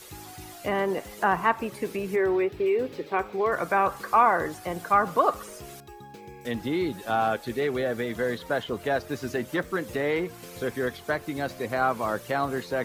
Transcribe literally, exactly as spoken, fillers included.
and uh, happy to be here with you to talk more about cars and car books. Indeed. Uh, today we have a very special guest. This is a different day, so if you're expecting us to have our calendar section